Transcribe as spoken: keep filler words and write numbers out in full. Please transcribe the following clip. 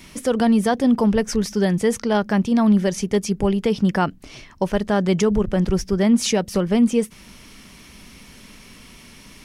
Este organizat în complexul studențesc la cantina Universității Politehnica. Oferta de joburi pentru studenți și absolvenți este